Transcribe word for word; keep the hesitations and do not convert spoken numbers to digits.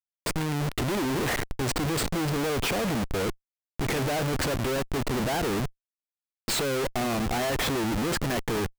thing to do is to just use the little charging port, because that hooks up directly to the battery. So um, I actually, this connector